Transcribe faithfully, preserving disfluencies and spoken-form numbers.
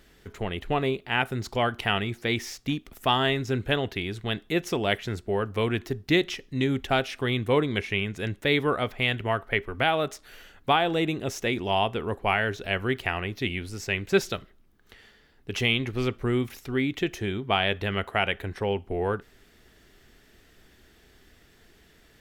In twenty twenty, Athens-Clarke County faced steep fines and penalties when its elections board voted to ditch new touchscreen voting machines in favor of hand-marked paper ballots, violating a state law that requires every county to use the same system. The change was approved three to two by a Democratic-controlled board.